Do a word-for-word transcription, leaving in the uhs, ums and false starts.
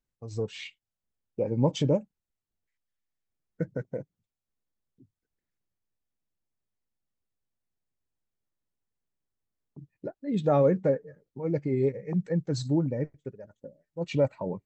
ما تهزرش. يعني الماتش ده. لا ماليش دعوه انت. بقول لك ايه، انت انت زبون لعبت في الغلا، الماتش بقى اتحول.